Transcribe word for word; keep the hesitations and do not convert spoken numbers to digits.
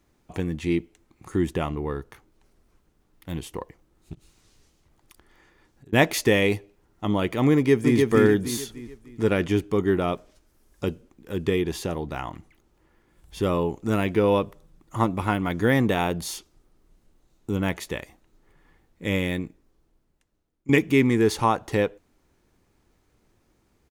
Up in the Jeep, cruise down to work. End of story. Next day, I'm like, I'm going to give these give birds these, these, these, that I just boogered up a, a day to settle down. So then I go up, hunt behind my granddad's the next day. And Nick gave me this hot tip.